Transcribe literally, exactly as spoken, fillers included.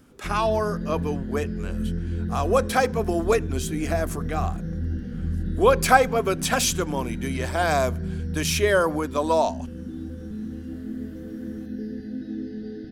Power of a witness. Uh, what type of a witness do you have for God? What type of a testimony do you have to share with the lost?